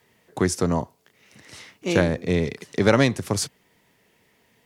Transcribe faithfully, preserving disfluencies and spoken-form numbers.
questo no. E... Cioè, è, è veramente forse